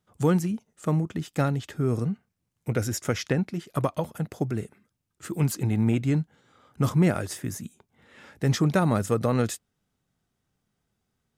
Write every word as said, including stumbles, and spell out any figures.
wollen Sie vermutlich gar nicht hören. Und das ist verständlich, aber auch ein Problem. Für uns in den Medien noch mehr als für Sie. Denn schon damals war Donald